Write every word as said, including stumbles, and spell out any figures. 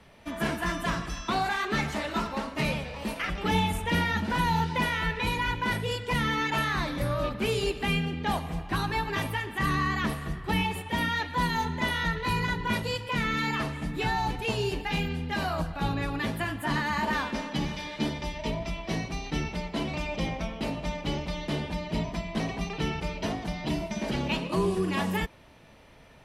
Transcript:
Una